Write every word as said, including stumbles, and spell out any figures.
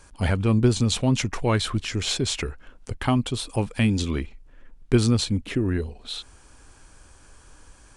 I have done business once or twice with your sister, the Countess of Ainsley. Business in curios.